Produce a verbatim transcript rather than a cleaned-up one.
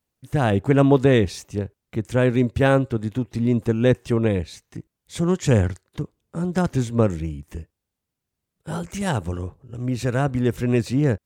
Dai, quella modestia che trae il rimpianto di tutti gli intelletti onesti, sono certo andate smarrite. Al diavolo la miserabile frenesia